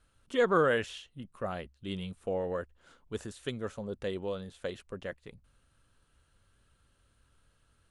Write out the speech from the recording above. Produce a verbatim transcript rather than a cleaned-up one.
"Gibberish!" he cried, leaning forward, with his fingers on the table and his face projecting.